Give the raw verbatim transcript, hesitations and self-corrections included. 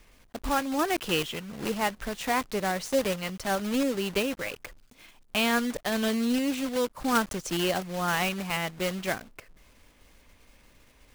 Upon one occasion we had protracted our sitting until nearly daybreak, and an unusual quantity of wine had been drunk.